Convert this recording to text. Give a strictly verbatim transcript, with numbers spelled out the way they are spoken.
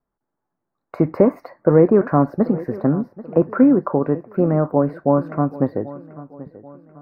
To test the radio transmitting systems, a pre-recorded female voice was transmitted.